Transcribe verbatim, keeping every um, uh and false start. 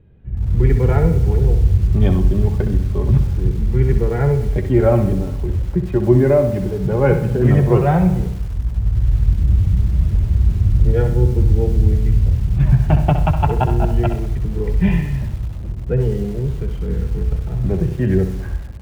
Были бы ранги, понял? Не, ну ты не уходи в сторону. Были бы ранги. Какие ранги, нахуй? Ты че, бумеранги, блядь? Давай отвечай на вопрос. Были бы ранги, я был бы глобу эдита. Это не Да не, я не слышу, я какой-то... Да это Хильвер.